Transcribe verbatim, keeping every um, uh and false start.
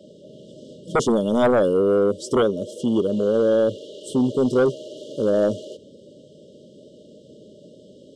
Første gangen her var jo strålende fire mål og full kontroll. Det var